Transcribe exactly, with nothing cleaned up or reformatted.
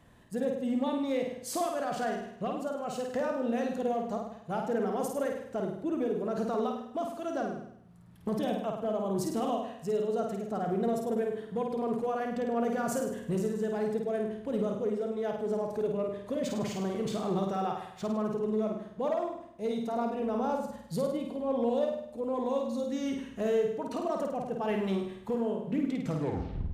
যে ব্যক্তি ঈমান নিয়ে সওয়াবের আশায় রমজান মাসে কিয়ামুল লাইল করে অর্থাৎ রাতের নামাজ পড়ে তার পূর্বের গুনাহ খাতা আল্লাহ মাফ করে দেন। অতএব আপনার আমার উচিত হলো যে রোজা থেকে তারাবির নামাজ পড়বেন। বর্তমান কোয়ারেন্টাইনে অনেকে আছেন, নিজে নিজে বাড়িতে পড়েন, পরিবার পরিজন নিয়ে আপনি জামাত করে পড়েন, কোনো সমস্যা নেই ইনশাআল্লাহ তাআলা। সম্মানিত বন্ধুগণ, বরং এই তারাবির নামাজ যদি কোনো লোক কোনো লোক যদি প্রথম রাতে পড়তে পারেননি, কোনো ডিউটি থাকবে